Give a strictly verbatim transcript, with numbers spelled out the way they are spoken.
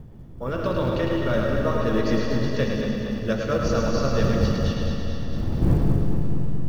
En attendant qu'Hannibal débarque avec ses troupes d'Italie, la flotte s'avança vers Utique.